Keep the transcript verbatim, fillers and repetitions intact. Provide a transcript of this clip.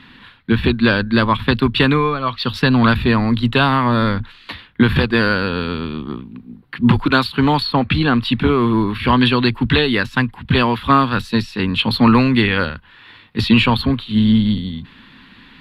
le fait de, la, de l'avoir faite au piano, alors que sur scène, on l'a fait en guitare. Euh, le fait de, euh, que beaucoup d'instruments s'empilent un petit peu au, au fur et à mesure des couplets. Il y a cinq couplets refrains. Enfin, c'est, c'est une chanson longue et, euh, et c'est une chanson qui...